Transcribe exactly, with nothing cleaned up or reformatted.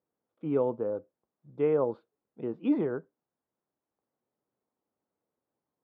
feel the Dale's is easier,